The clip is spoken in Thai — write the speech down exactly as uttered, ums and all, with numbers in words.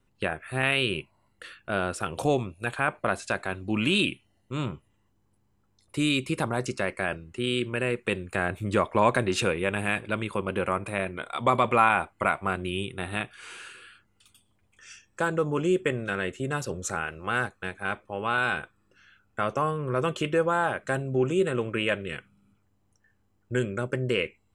อยากให้สังคมนะครับปราศจากการบูลลี่ที่ที่ทำร้ายจิตใจกันที่ไม่ได้เป็นการหยอกล้อกันเฉยๆนะฮะแล้วมีคนมาเดือดร้อนแทนบลาบลาบลาประมาณนี้นะฮะการโดนบูลลี่เป็นอะไรที่น่าสงสารมากนะครับเพราะว่าเราต้องเราต้องคิดด้วยว่าการบูลลี่ในโรงเรียนเนี่ยหนึ่งเราเป็นเด็ก